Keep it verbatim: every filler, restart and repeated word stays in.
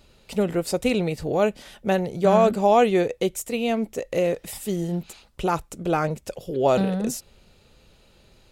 knullrufsa till mitt hår. Men jag mm. har ju extremt eh, fint, platt, blankt hår. Mm.